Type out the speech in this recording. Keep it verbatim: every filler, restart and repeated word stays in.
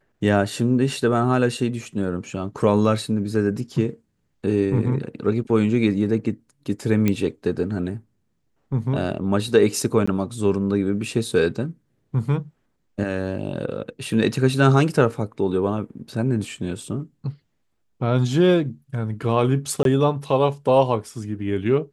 Ya şimdi işte ben hala şey düşünüyorum şu an. Kurallar şimdi bize dedi ki e, Hı hı. rakip oyuncu ge- yedek get- getiremeyecek dedin hani. Hı hı. E, maçı da eksik oynamak zorunda gibi bir şey söyledin. Hı hı. E, şimdi etik açıdan hangi taraf haklı oluyor bana sen ne düşünüyorsun? Bence yani galip sayılan taraf daha haksız gibi geliyor.